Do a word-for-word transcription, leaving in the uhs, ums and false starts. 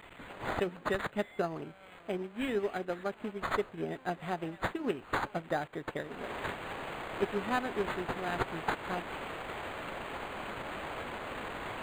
So it just kept going. And you are the lucky recipient of having two weeks of Doctor Terry Lake. If you haven't listened to last week's podcast,